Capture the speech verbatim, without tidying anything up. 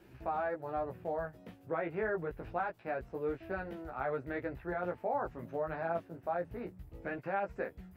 five, one out of four. Right here with the flat cat solution, I was making three out of four from four and a half and five feet. Fantastic.